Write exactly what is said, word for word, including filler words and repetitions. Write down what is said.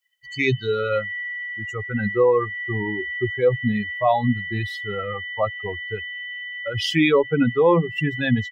kid uh, which opened a door to, to help me found this uh, quadcopter. Uh, she opened a door, his name is